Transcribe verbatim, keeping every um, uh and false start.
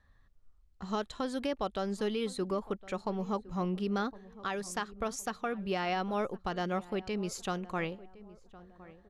হঠযোগে পতঞ্জলীৰ যোগসূত্ৰসমূহক ভংগিমা আৰু শ্বাস প্ৰশ্বাসৰ ব্যায়ামৰ উপাদানৰ সৈতে মিশ্ৰণ কৰে।